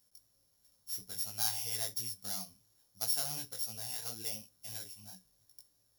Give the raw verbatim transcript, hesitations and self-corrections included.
Su personaje era Jesse Brown, basado en el personaje de Rod Lane en la original.